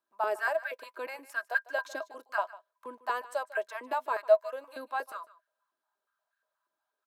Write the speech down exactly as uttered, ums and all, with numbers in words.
बाजारपेठीकडेन सतत लक्ष उरता पूण तांचो प्रचंड फायदो करून घेवपाचो.